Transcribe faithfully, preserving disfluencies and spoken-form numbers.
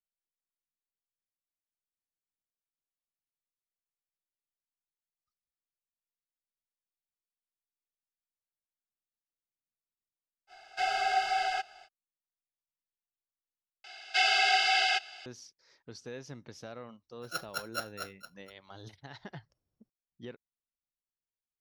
Pues, ustedes empezaron toda esta ola de, de maldad. Y er-